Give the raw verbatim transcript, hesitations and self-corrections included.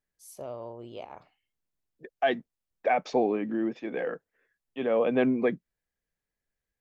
So yeah. I absolutely agree with you there. You know, and then like